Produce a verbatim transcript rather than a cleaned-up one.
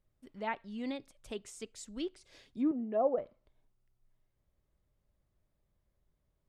that unit takes six weeks. You know it.